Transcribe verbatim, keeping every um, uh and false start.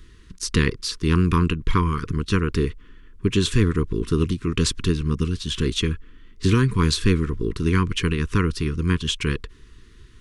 It states the unbounded power of the majority, which is favourable to the legal despotism of the legislature, is likewise favourable to the arbitrary authority of the magistrate.